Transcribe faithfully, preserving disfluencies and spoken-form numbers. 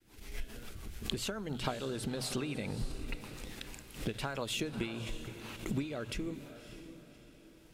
The sermon title is misleading. The title should be, We Are Too